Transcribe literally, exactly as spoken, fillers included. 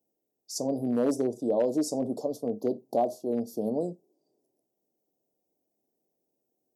someone who knows their theology, someone who comes from a good God-fearing family,